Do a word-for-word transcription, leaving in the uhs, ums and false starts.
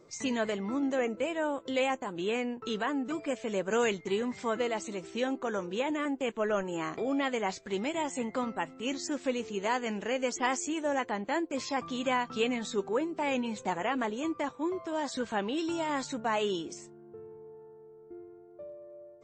sino del mundo entero. Lea también, Iván Duque celebró el triunfo de la selección colombiana ante Polonia. Una de las primeras en compartir su felicidad en redes ha sido la cantante Shakira, quien en su cuenta en Instagram alienta junto a su familia a su país.